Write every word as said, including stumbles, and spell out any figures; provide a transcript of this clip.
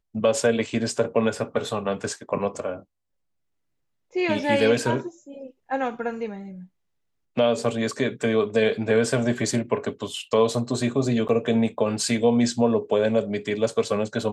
vas a elegir estar con esa persona antes que con otra. Sí, o Y, y sea, y debe ser, entonces sí. Ah, no, perdón, dime, dime. no, sorry, es que te digo, de- debe ser difícil porque pues todos son tus hijos y yo creo que ni consigo mismo lo pueden admitir las personas que son